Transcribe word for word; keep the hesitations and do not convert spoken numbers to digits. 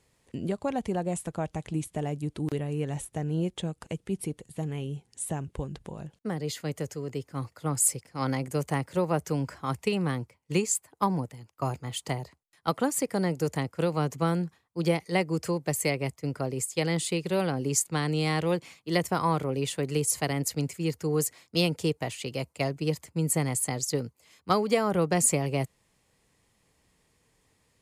Gyakorlatilag ezt akarták Liszttel együtt újraéleszteni, csak egy picit zenei szempontból. Már is folytatódik a klasszik anekdoták rovatunk, a témánk Liszt, a modern karmester. A klasszik anekdoták rovatban ugye legutóbb beszélgettünk a Liszt jelenségről, a Liszt-mániáról, illetve arról is, hogy Liszt Ferenc, mint virtuóz, milyen képességekkel bírt, mint zeneszerző. Ma ugye arról beszélget